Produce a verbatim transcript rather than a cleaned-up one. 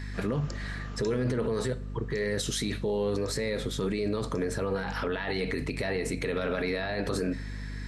¿no? Seguramente lo conoció porque sus hijos, no sé, sus sobrinos comenzaron a hablar y a criticar y a decir que era barbaridad. Entonces